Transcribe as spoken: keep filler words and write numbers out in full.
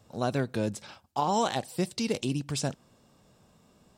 leather goods, all at fifty to eighty percent